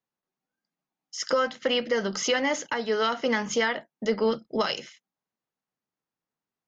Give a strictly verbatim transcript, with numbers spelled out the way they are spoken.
Scott Free Producciones ayudó a financiar "The Good Wife".